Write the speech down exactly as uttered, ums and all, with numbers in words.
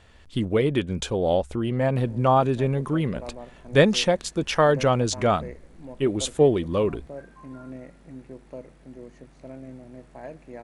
He waited until all three men had nodded in agreement, then checked the charge on his gun. It was fully loaded.